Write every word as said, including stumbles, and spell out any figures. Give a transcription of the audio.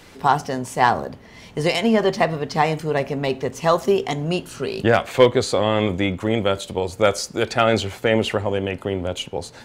pasta and salad. Is there any other type of Italian food I can make that's healthy and meat-free? Yeah, focus on the green vegetables. That's, the Italians are famous for how they make green vegetables.